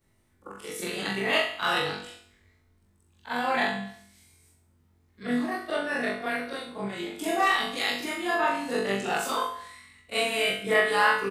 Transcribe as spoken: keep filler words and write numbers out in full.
Porque si alguien la quiere ver, adelante. Ahora, mejor actor de reparto en comedia. ¿Qué va? Aquí, aquí había varios de Ted Lasso. Eh, y había